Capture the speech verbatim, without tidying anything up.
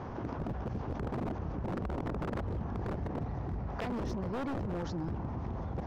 Конечно, верить можно.